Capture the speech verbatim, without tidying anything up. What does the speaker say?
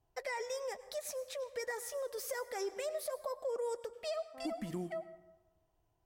A galinha que sentiu um pedacinho do céu cair bem no seu cocuruto. Piu, piu. O peru